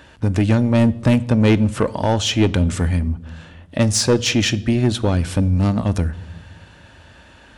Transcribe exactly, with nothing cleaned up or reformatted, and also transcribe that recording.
Then the young man thanked the maiden for all she had done for him, and said she should be his wife and none other.